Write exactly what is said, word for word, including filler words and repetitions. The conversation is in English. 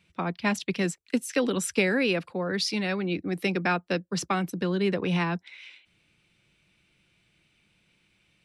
podcast because it's a little scary, of course, you know, when you would think about the responsibility that we have.